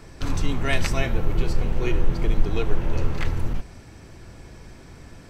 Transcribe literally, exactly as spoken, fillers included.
seventeen Grand Slam that we just completed is getting delivered today.